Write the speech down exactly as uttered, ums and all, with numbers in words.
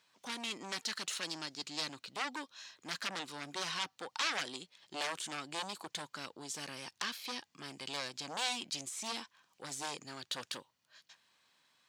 kwani nataka tufanye majadiliano kidogo, na kama nilivyowaambia hapo awali, leo tuna wageni kutoka Wizara ya Afya, Maendeleo ya Jamii, Jinsia, Wazee na Watoto.